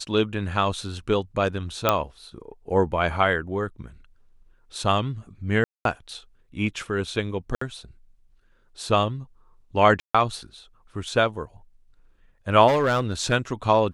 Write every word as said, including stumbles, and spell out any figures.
lived in houses built by themselves or by hired workmen. Some mere flats, each for a single person. Some large houses for several. And all around the Central College